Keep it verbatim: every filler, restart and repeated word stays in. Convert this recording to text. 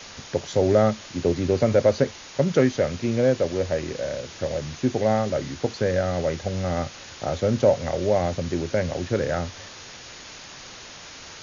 毒素啦，而導致到身體不適。咁最常見嘅咧就會係誒腸胃唔舒服啦，例如腹瀉啊、胃痛啊、啊想作嘔啊，甚至會真係嘔出嚟啊。